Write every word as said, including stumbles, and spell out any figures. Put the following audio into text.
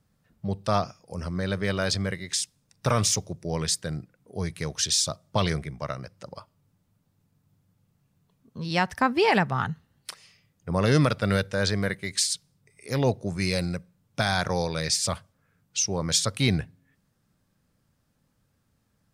Mutta onhan meillä vielä esimerkiksi transsukupuolisten oikeuksissa paljonkin parannettavaa. Jatka vielä vaan. No mä olen ymmärtänyt, että esimerkiksi elokuvien päärooleissa Suomessakin